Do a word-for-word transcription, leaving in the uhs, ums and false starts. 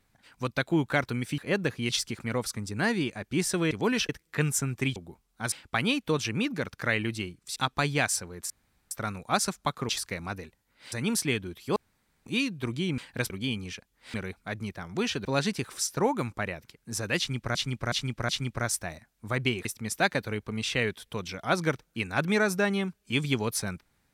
Вот такую карту мифических Эддах языческих миров Скандинавии описывает всего лишь концентричку. А по ней тот же Мидгард, край людей, опоясывает страну асов покруческая модель. За ним следуют Йод и другие, раз другие ниже. Миры одни там выше, положить их в строгом порядке. Задача непроч, непроч, непроч, непростая. В обеих есть места, которые помещают тот же Асгард и над мирозданием, и в его центр.